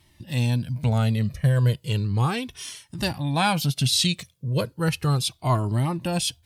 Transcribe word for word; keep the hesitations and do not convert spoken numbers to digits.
and blind impairment in mind that allows us to seek what restaurants are around us